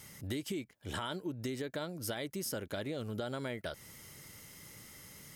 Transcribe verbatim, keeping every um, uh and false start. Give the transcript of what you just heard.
देखीक, ल्हान उद्देजकांक जायतीं सरकारी अनुदानां मेळटात.